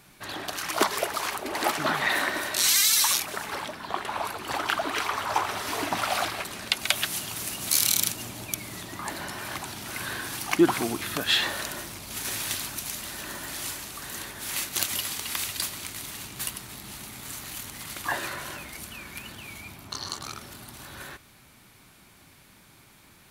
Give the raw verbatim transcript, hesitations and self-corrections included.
Beautiful wee fish.